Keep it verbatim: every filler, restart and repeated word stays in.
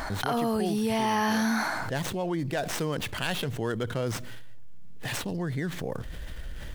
It's what oh, you yeah. That's why we got so much passion for it, because that's what we're here for.